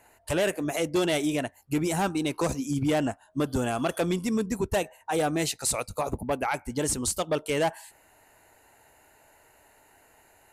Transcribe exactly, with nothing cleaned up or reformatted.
kaleerka maxay doonayaan iyagana gabi ahaan inay kooxda iibiyana ma doonayaan marka mindi mindi ku taag ayaa meesha ka socota kooxda kubadda cagta Chelsea mustaqbalkeeda